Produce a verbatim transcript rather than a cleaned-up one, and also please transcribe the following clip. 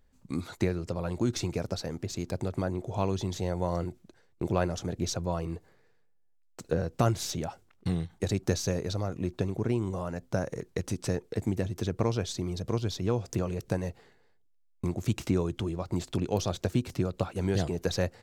tietyllä tavalla niin kuin yksinkertaisempi siitä, että, no, että mä niin kuin haluaisin siihen vaan niin kuin lainausmerkissä vain ö, tanssia. Mm. Ja sitten se, ja sama liittyen niin kuin ringaan, että et sit se, et mitä sitten se prosessi, mihin se prosessi johti, oli, että ne niin kuin fiktioituivat, niistä tuli osa sitä fiktiota ja myöskin, ja. että se